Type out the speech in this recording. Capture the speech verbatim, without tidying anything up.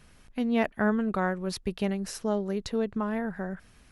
and yet Ermengarde was beginning slowly to admire her.